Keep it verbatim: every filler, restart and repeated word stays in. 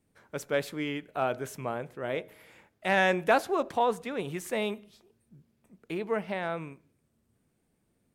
especially uh, this month, right? And that's what Paul's doing. He's saying Abraham